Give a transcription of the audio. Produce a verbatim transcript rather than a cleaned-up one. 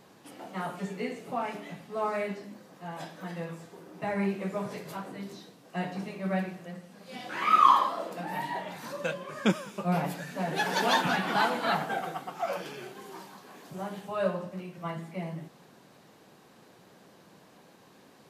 Now, this is quite a florid, uh, kind of very erotic passage. Uh, do you think you're ready for this? Okay. All right, so one point, well done. Blood boils beneath my skin.